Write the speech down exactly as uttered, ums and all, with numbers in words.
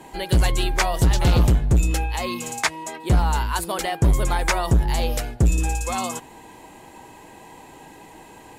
Niggas like D-Rose, ayy, ayy. Yeah, I smoke that booth with my bro, ayy, bro.